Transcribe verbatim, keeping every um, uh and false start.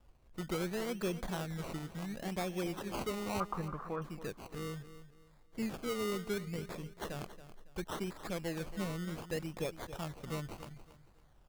We gave it a good time this evening, and I waited for Larkin before he gets there. He's really a good-natured chap. The chief trouble with him is that he gets confidential.